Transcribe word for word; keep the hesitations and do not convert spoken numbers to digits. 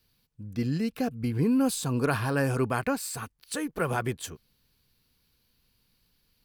दिल्लीका विभिन्न सङ्ग्रहालयहरूबाट साँच्चै प्रभावित छु।